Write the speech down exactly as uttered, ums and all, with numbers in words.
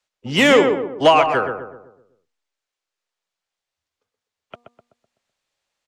You, Locker.